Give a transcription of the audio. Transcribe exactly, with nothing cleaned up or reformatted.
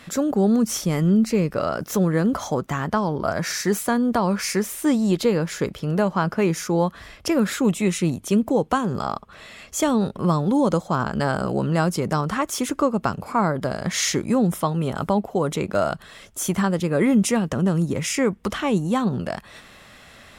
中国目前这个总人口达到了十三到十四亿这个水平的话，可以说这个数据是已经过半了。像网络的话呢，我们了解到它其实各个板块的使用方面啊，包括这个其他的这个认知啊等等，也是不太一样的。